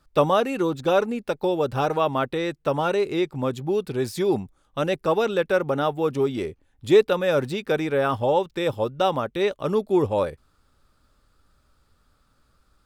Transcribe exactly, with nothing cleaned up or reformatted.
તમારી રોજગારની તકો વધારવા માટે, તમારે એક મજબૂત રીઝ્યૂમ અને કવર લેટર બનાવવો જોઇએ જે તમે અરજી કરી રહ્યાં હોવ તે હોદ્દા માટે અનુકૂળ હોય.